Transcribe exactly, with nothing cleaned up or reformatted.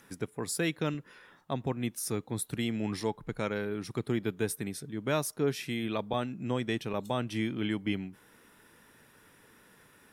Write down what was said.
The Forsaken. Am pornit să construim un joc pe care jucătorii de Destiny să-l iubească și la Bun- noi de aici la Bungie îl iubim.